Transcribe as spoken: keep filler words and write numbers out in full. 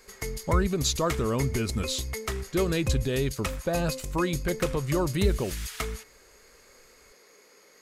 or even start their own business. Donate today for fast, free pickup of your vehicle.